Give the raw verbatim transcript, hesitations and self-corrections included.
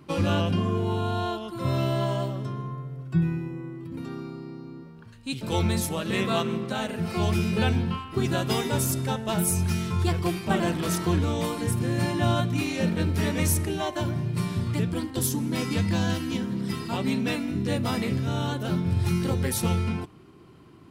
Y comenzó a levantar con gran cuidado las capas y a comparar los colores de la tierra entremezclada. De pronto su media caña, hábilmente manejada, tropezó